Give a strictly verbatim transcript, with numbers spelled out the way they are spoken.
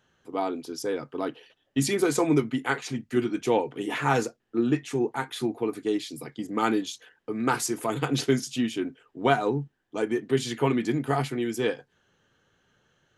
about him to say that, but like he seems like someone that would be actually good at the job. He has literal actual qualifications. Like he's managed a massive financial institution well. Like the British economy didn't crash when he was here.